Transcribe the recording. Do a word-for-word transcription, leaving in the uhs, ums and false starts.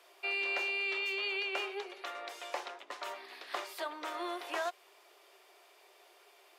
So move your